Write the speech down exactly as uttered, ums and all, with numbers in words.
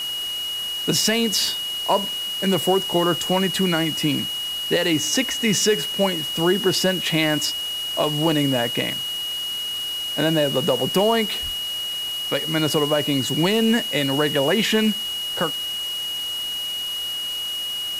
The Saints up in the fourth quarter, twenty-two nineteen. They had a sixty-six point three percent chance of winning that game. And then they had the double doink. Minnesota Vikings win in regulation. Kirk